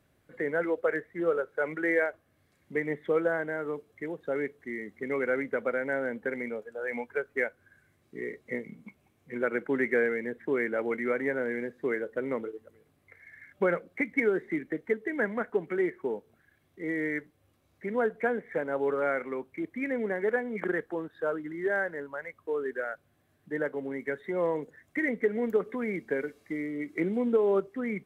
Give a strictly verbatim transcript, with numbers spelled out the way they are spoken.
En algo parecido a la Asamblea venezolana, que vos sabés que, que no gravita para nada en términos de la democracia eh, en, en la República de Venezuela, Bolivariana de Venezuela, hasta el nombre de cambiar. Bueno, ¿qué quiero decirte? Que el tema es más complejo, eh, que no alcanzan a abordarlo, que tienen una gran irresponsabilidad en el manejo de la, de la comunicación. Creen que el mundo es Twitter, que el mundo Twitter